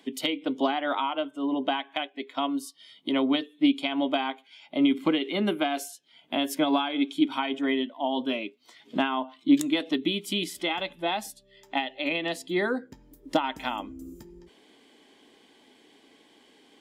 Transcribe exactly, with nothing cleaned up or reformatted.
You take the bladder out of the little backpack that comes, you know, with the CamelBak, and you put it in the vest, and it's going to allow you to keep hydrated all day. Now, you can get the B T Static Vest at A N S gear dot com.